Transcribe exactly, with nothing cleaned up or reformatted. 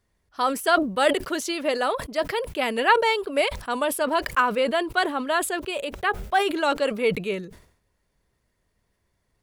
हमसभ बड्ड खुसी भेलहुँ जखन कैनरा बैंकमे हमरसभक आवेदन पर हमरासभकेँ एकटा पैघ लॉकर भेटि गेल।